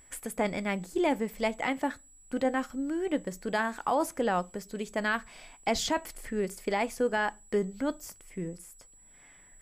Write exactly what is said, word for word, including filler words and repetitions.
dass dein Energielevel vielleicht einfach, du danach müde bist, du danach ausgelaugt bist, du dich danach erschöpft fühlst, vielleicht sogar benutzt fühlst.